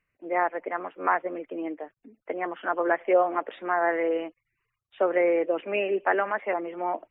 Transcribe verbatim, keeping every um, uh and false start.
ya retiramos más de mil quinientas. Teníamos una población aproximada de sobre dos mil palomas y ahora mismo